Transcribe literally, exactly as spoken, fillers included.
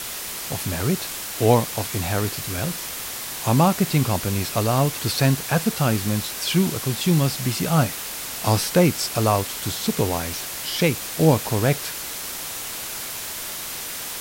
of merit or of inherited wealth, are marketing companies allowed to send advertisements through a consumer's B C I? Are states allowed to supervise, shape or correct